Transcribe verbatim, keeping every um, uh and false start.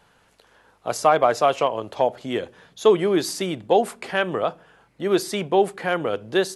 a side-by-side shot on top here. So you will see both camera, you will see both camera, this